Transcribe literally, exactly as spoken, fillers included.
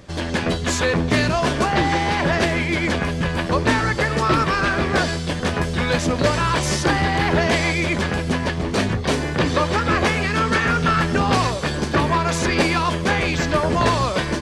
Said, get away, American woman, listen what I say. Don't come hanging around my door, don't wanna see your face no more.